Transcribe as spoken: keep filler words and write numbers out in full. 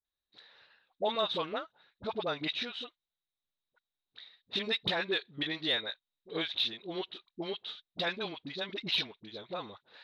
Ondan sonra kapıdan geçiyorsun. Şimdi kendi birinci yani öz kişiliğin, umut, umut, kendi umut diyeceğim, bir de iç umut diyeceğim, tamam mı?